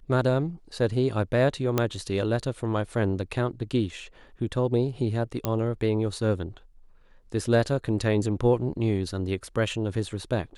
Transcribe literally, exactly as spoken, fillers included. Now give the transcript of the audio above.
"Madame," said he, "I bear to your majesty a letter from my friend the Count de Guiche, who told me he had the honor of being your servant. This letter contains important news and the expression of his respect.